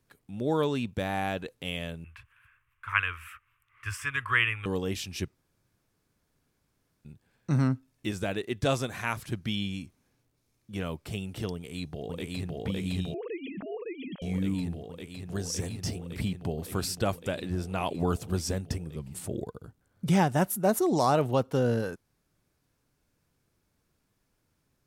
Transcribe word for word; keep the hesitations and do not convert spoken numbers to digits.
morally bad and kind of disintegrating the relationship mm-hmm. is that it doesn't have to be, you know, Cain killing Abel. It Abel, can be Abel, you Abel, Abel, resenting Abel, people Abel, for Abel, stuff Abel, that it is not Abel, worth Abel, resenting Abel, them for. Yeah, that's that's a lot of what the